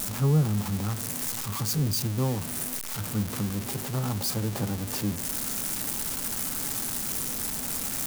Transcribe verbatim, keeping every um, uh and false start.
Hywyr am hwnna, achos yn sy'n ddod ac mae'n cymryd tipyn o amser i gyrraedd y tŷ.